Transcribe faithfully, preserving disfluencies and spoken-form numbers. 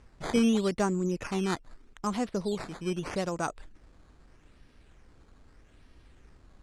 Seeing you were done when you came up, I'll have the horses ready saddled up.